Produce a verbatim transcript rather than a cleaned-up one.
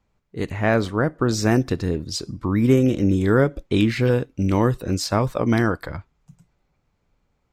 It has representatives breeding in Europe, Asia, North and South America.